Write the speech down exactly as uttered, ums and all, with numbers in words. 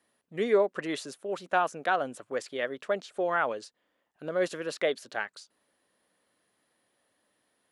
New York produces forty thousand gallons of whiskey every twenty-four hours, and the most of it escapes the tax.